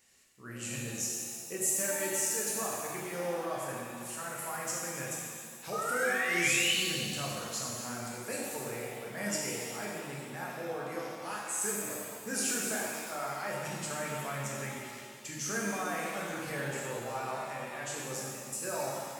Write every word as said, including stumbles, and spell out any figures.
region. It's it's it's it's rough. It can be a little rough, and trying to find something that's helpful is even tougher sometimes. But thankfully, with Manscaped, I've been making that whole ordeal a lot simpler. This is true fact. Uh, I've been trying to find something to trim my undercarriage for a while, and it actually wasn't until